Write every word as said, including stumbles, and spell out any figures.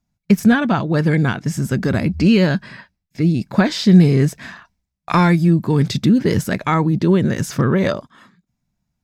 It's not about whether or not this is a good idea. The question is, are you going to do this? Like, are we doing this for real?